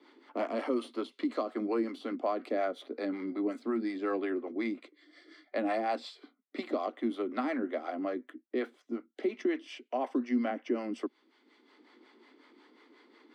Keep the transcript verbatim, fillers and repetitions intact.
I, I host this Peacock and Williamson podcast, and we went through these earlier in the week. And I asked Peacock, who's a Niner guy, I'm like, if the Patriots offered you Mac Jones for